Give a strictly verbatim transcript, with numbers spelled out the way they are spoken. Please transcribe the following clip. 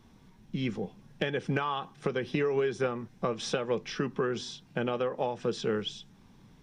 evil. And if not for the heroism of several troopers and other officers,